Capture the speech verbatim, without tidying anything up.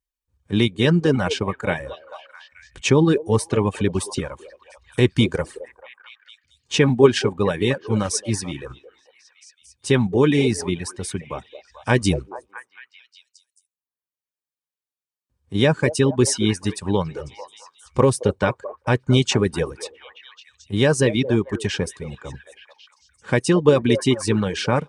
Легенды нашего края. Пчелы острова флебустеров. Эпиграф. Чем больше в голове у нас извилин, тем более извилиста судьба. один. Я хотел бы съездить в Лондон. Просто так, от нечего делать. Я завидую путешественникам. Хотел бы облететь земной шар